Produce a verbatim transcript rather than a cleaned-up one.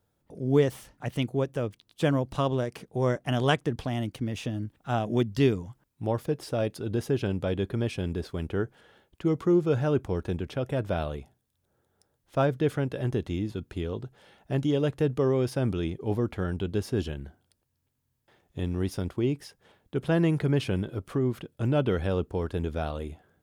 with, I think, what the general public or an elected planning commission uh, would do. Morfitt cites a decision by the commission this winter to approve a heliport into Chilkat Valley. Five different entities appealed, and the elected borough assembly overturned the decision. In recent weeks, the Planning Commission approved another heliport in the valley,